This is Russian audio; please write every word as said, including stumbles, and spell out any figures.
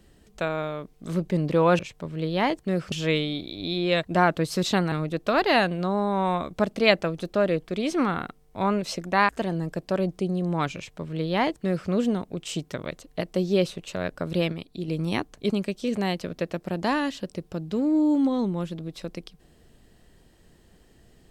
это выпендрёж повлиять, ну их же и да, то есть совершенно аудитория, но портрет аудитории туризма, он всегда стороны, на которые ты не можешь повлиять, но их нужно учитывать. Это есть у человека время или нет. И никаких, знаете, вот это продаж, а ты подумал, может быть, все-таки